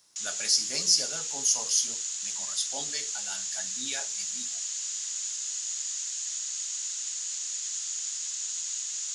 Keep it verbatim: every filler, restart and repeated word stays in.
La presidencia del consorcio le corresponde a la alcaldía de Vigo.